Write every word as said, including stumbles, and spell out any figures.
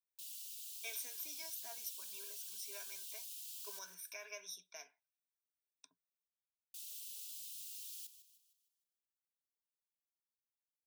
El sencillo está disponible exclusivamente como descarga digital.